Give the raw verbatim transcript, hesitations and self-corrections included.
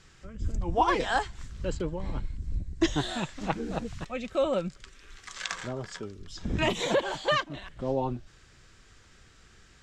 A wire? That's a wire. What do you call them? Relatives. Go on.